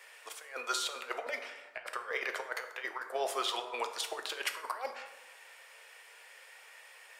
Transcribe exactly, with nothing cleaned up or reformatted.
The Fan this Sunday morning after our eight o'clock update. Rick Wolf is along with the Sports Edge program.